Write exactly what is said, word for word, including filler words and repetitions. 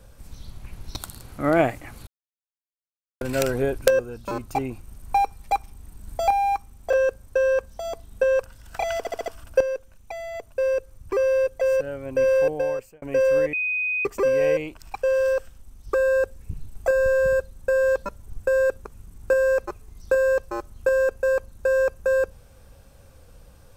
All right, another hit with a G T. seventy-four, seventy-three, sixty-eight.